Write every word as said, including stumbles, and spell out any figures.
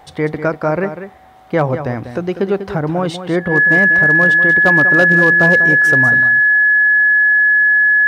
State का कार्य क्या होता है? तो देखिए जो थर्मोस्टेट होते हैं, थर्मोस्टेट का मतलब ही होता है एक समान।